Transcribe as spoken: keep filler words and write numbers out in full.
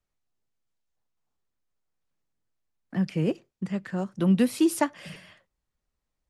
Ok, d'accord. Donc deux filles, ça.